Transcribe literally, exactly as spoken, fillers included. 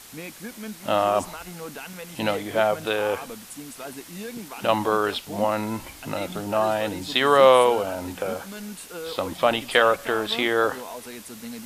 Uh, you know, you have the numbers one through nine and zero, and uh, some funny characters here.